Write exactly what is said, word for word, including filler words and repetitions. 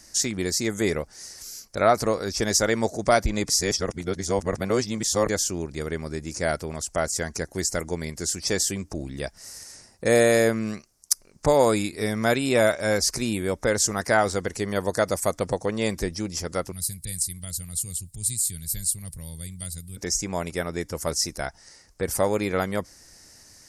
possibile, sì è vero. Tra l'altro ce ne saremmo occupati nei episodi assurdi, avremmo dedicato uno spazio anche a questo argomento, è successo in Puglia. Ehm, poi eh, Maria eh, scrive: ho perso una causa perché il mio avvocato ha fatto poco o niente, il giudice ha dato una sentenza in base a una sua supposizione senza una prova, in base a due testimoni che hanno detto falsità. Per favorire la mia